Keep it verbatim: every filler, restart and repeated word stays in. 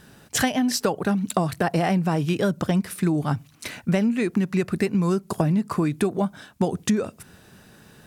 Træerne står der, og der er en varieret brinkflora. Vandløbene bliver på den måde grønne korridorer, hvor dyr